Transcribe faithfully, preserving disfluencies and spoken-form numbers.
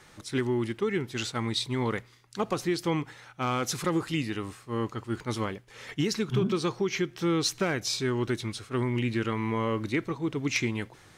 целевую аудиторию, те же самые сеньоры, а посредством а, цифровых лидеров, как вы их назвали. Если кто-то mm-hmm. захочет стать вот этим цифровым лидером, где проходит обучение?